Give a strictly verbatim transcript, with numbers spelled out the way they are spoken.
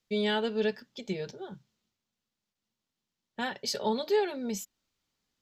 Dünyada bırakıp gidiyor değil mi? Ha işte onu diyorum mis.